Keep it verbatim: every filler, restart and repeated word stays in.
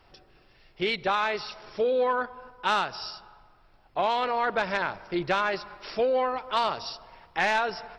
He dies for us, on our behalf. He dies for us as